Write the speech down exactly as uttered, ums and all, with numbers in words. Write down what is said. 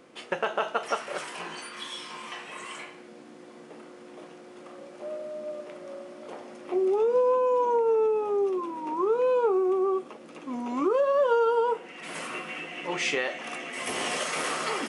Oh shit.